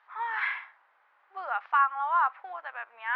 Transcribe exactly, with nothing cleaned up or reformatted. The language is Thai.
เบื่อฟังแล้วอ่ะพูดแต่แบบเนี้ย